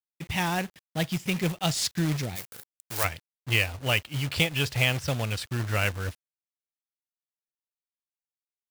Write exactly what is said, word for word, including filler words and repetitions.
pad like you think of a screwdriver. Right. Yeah. Like you can't just hand someone a screwdriver if